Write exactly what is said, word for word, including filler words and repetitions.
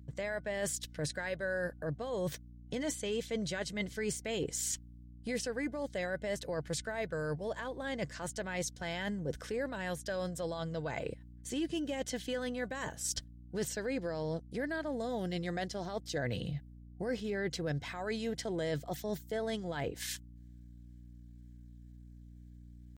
a therapist, prescriber, or both, in a safe and judgment-free space. Your Cerebral therapist or prescriber will outline a customized plan with clear milestones along the way, so you can get to feeling your best. With Cerebral, you're not alone in your mental health journey. We're here to empower you to live a fulfilling life.